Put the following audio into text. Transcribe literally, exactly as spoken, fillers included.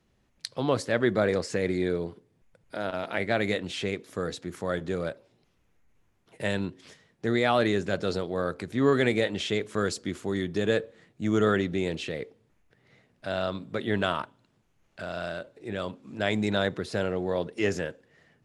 Almost everybody will say to you, uh, I got to get in shape first before I do it. And the reality is that doesn't work. If you were going to get in shape first before you did it, you would already be in shape. Um, but you're not. Uh, you know, ninety-nine percent of the world isn't.